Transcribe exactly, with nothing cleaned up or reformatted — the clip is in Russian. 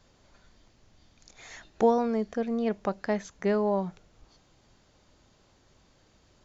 полный турнир по ксго